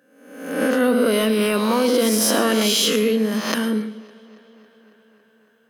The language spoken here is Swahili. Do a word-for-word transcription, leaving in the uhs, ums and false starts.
Robo ya mia moja ni sawa na ishirini na tano.